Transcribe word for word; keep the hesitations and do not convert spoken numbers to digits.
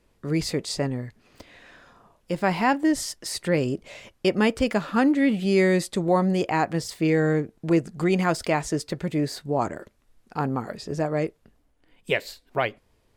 Research Center. If I have this straight, it might take one hundred years to warm the atmosphere with greenhouse gases to produce water on Mars. Is that right? Yes, right.